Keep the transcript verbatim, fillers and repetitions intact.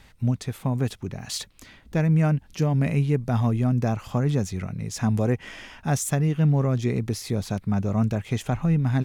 متفاوت بوده است. در این میان جامعه بهائیان در خارج از ایران نیز همواره از طریق مراجعه به سیاستمداران در کشورهای محل